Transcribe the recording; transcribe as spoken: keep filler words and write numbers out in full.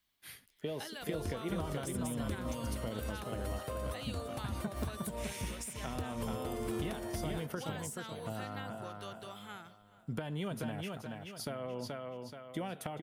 Feels feels good. Even though I'm not even the only one Spider Plus player left. um, um, yeah. So yeah, I mean, first, I mean, first, uh, Ben, you went to Ben, Nashville. You went to Nashville. So, so, so, do you want to talk